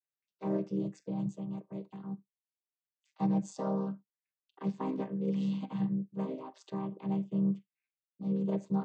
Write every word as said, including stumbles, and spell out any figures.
directly experiencing it right now. And it's so, I find that really um, very abstract, and I think maybe that's not